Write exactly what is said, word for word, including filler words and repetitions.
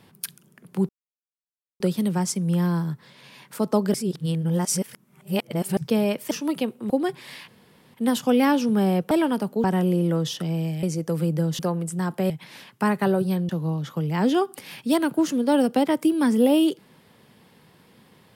που το είχε ανεβάσει μια φωτόγραφη και θέλουμε και ακούμε να σχολιάζουμε. Θέλω να το ακούω παραλλήλως ε, το βίντεο στο Μιτς να πει παρακαλώ Γιάννη, εγώ σχολιάζω. Για να ακούσουμε τώρα εδώ πέρα τι μας λέει